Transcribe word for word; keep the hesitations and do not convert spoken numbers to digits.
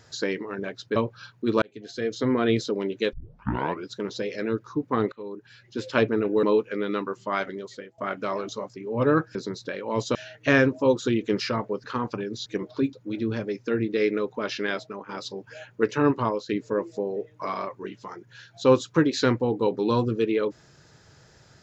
same our next bill. We'd like you to save some money, so when you get out, it's going to say enter coupon code. Just type in the word remote and the number five, and you'll save five dollars off the order. Business day also. And folks, so you can shop with confidence. Complete. We do have a thirty day, no question asked, no hassle return policy for a full uh, refund. So it's pretty simple. Go below the video.